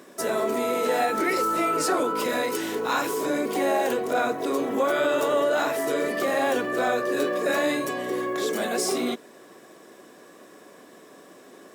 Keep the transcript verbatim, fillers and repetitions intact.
Tell me everything's okay. I forget about the world, I forget about the pain. 'Cause when I see